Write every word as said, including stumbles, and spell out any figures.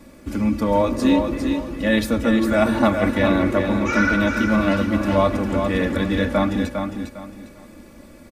Venuto oggi, ieri è stata dura perché è un tappo molto impegnativo, non ero abituato perché tre dilettanti, dilettanti, dilettanti.